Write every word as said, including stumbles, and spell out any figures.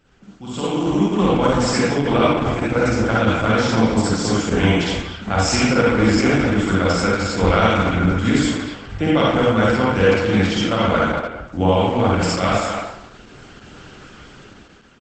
O som do grupo não pode ser rotulado porque traz em cada faixa uma concepção diferente. A cítara, por exemplo, que foi bastante explorada no primeiro disco, tem papel mais modélico neste trabalho. O álbum abre espaço